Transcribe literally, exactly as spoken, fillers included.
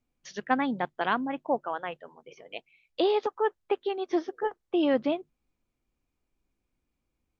続かないんだったらあんまり効果はないと思うんですよね。永続的に続くっていう前